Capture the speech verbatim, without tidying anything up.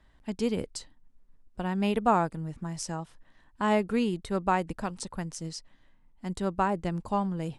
I did it, but I made a bargain with myself. I agreed to abide the consequences, and to abide them calmly.